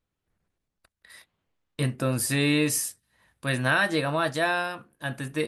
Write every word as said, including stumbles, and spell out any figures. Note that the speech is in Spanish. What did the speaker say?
Entonces, pues nada, llegamos allá antes de,